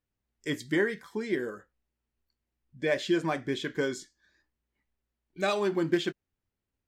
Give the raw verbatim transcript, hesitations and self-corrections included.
it's very clear that she doesn't like Bishop because not only when Bishop